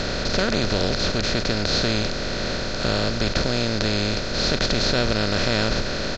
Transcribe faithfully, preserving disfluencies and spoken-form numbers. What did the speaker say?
thirty volts, which you can see uh, between the sixty-seven and a half